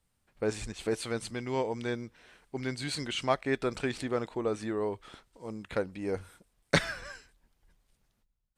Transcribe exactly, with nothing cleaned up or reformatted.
Weiß ich nicht. Weißt du, wenn es mir nur um den, um den süßen Geschmack geht, dann trinke ich lieber eine Cola Zero und kein Bier.